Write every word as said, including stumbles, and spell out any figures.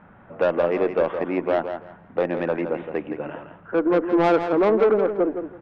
دلایل داخلی و بین‌المللی بستگی دارد. خدمت شما سلام دارم.